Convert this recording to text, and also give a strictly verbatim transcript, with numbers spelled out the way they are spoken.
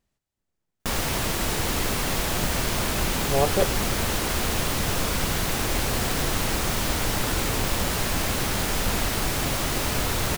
موافق.